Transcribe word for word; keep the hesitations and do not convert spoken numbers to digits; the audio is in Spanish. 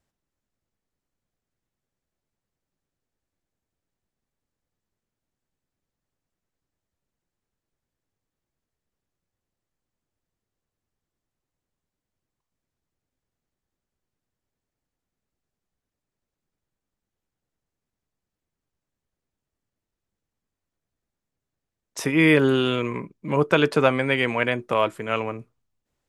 Sí, el... me gusta el hecho también de que mueren todos al final, weón.